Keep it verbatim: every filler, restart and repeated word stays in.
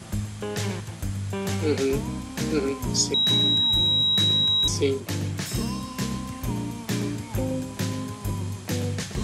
Uhum, uhum, sim. Sim.